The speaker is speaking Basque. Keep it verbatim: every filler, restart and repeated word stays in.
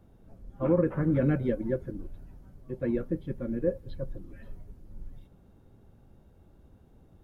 Zaborretan janaria bilatzen dut, eta jatetxeetan ere eskatzen dut.